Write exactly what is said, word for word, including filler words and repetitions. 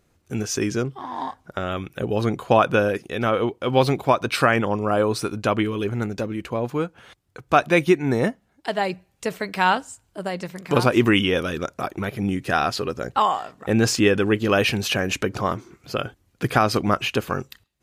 in the season. Um, it wasn't quite the you know it, it wasn't quite the train on rails that the W eleven and the W twelve were, but they're getting there. Are they different cars? Are they different cars? Well, it's like every year they like make a new car sort of thing. Oh, right. And this year the regulations changed big time, so the cars look much different.